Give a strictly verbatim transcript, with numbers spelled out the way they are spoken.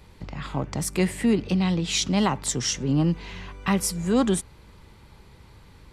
der Haut das Gefühl, innerlich schneller zu schwingen, als würdest